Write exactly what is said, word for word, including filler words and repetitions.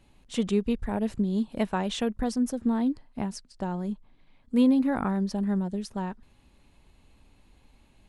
"Should you be proud of me if I showed presence of mind?" asked Dolly, leaning her arms on her mother's lap.